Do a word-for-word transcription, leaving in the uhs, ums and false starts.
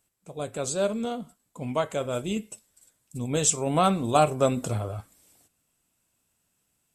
De la caserna, com va quedar dit, només roman l'arc d'entrada.